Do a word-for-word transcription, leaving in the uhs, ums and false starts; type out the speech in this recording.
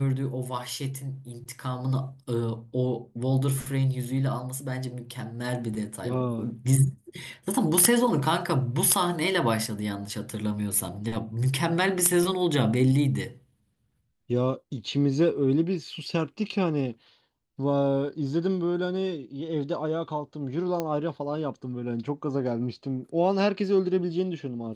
gördüğü o vahşetin intikamını e, o Walder Frey'in yüzüyle alması bence mükemmel bir detay. Aa, Dizi, zaten bu sezonu kanka bu sahneyle başladı yanlış hatırlamıyorsam. Ya mükemmel bir sezon olacağı belliydi. ya içimize öyle bir su serpti ki hani va, izledim böyle hani evde ayağa kalktım. Yürü lan Arya falan yaptım böyle. Hani çok gaza gelmiştim. O an herkesi öldürebileceğini düşündüm